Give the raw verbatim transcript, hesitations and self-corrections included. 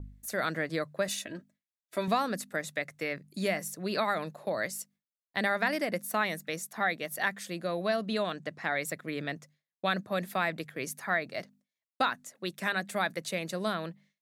Sir Andre, your question. From Valmet's perspective, yes, we are on course, and our validated science-based targets actually go well beyond the Paris Agreement one point five degrees target. But we cannot drive the change alone,